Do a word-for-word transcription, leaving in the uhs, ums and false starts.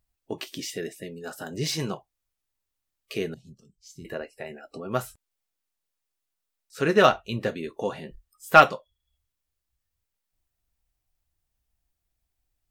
お聞きしてですね、皆さん自身の経営のヒントにしていただきたいなと思います。それではインタビュー後編スタート。